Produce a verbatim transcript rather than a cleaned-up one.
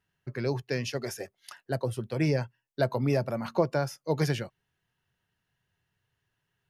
que le gusten, yo qué sé, la consultoría, la comida para mascotas o qué sé yo.